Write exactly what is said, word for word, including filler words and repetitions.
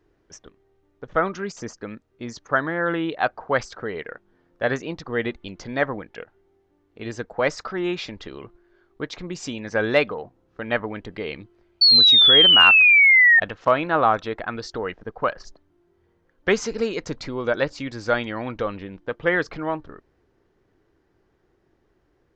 system. The Foundry system is primarily a quest creator that is integrated into Neverwinter. It is a quest creation tool which can be seen as a Lego for Neverwinter game, in which you create a map and define a logic and the story for the quest. Basically, it's a tool that lets you design your own dungeons that players can run through.